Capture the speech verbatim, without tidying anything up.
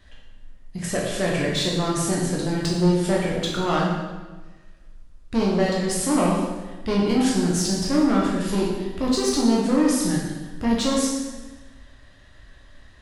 Except Frederick, she had long since had learned to leave Frederick to God. Being led herself, being influenced and thrown off her feet by just an advertisement, by just